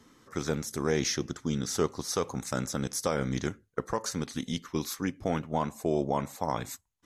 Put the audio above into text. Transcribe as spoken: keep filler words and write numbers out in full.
Represents the ratio between a circle's circumference and its diameter, approximately equals three point one four one five.